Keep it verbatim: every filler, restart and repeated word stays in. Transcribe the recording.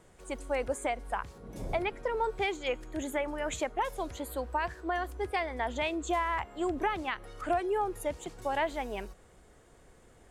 Twojego serca. Elektromonterzy, którzy zajmują się pracą przy słupach, mają specjalne narzędzia i ubrania chroniące przed porażeniem.